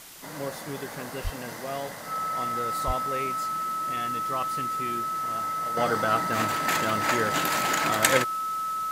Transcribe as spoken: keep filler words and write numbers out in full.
more smoother transition as well on the saw blades, and it drops into uh, a water bath down down here. Uh, every